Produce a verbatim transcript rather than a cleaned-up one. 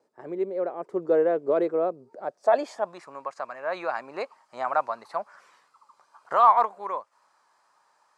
हामीले पनि एउटा अठोट गरेर गरेको र चालीस र बीस हुनुपर्छ भनेर यो हामीले यहाँबाट भन्दैछौँ। र अर्को कुरो